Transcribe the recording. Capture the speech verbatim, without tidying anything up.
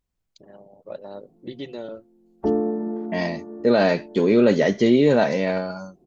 à, gọi là beginner. À, tức là chủ yếu là giải trí với lại ờ,